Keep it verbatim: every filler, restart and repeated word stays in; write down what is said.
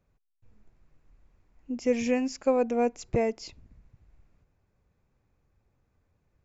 дзержинского двадцать пять